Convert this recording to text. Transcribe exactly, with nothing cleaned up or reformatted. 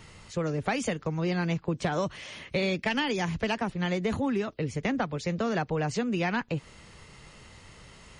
solo de Pfizer, como bien han escuchado. Eh, Canarias espera que a finales de julio el setenta por ciento de la población diana esté